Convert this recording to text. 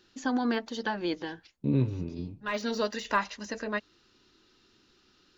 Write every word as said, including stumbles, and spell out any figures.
são momentos da vida. Uhum. Mas nos outros parques você foi mais